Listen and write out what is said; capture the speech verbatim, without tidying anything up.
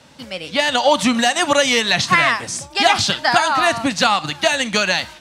bilmirik. Yəni o cümləni bura yerləşdirək biz. Yaxşı, konkret bir cavabdır. Gəlin görək.